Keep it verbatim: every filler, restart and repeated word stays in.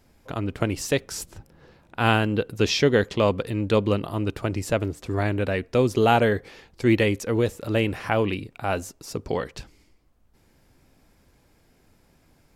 on the twenty-sixth, and the Sugar Club in Dublin on the twenty-seventh to round it out. Those latter three dates are with Elaine Howley as support.